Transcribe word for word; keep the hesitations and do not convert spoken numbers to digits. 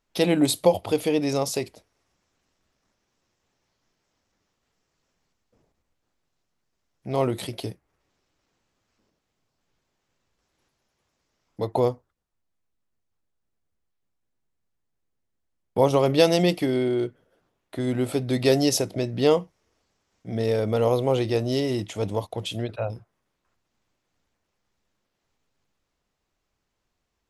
Quel est le sport préféré des insectes? Non, le cricket. Bah quoi? Bon, j'aurais bien aimé que, que le fait de gagner, ça te mette bien, mais euh, malheureusement, j'ai gagné et tu vas devoir continuer ta...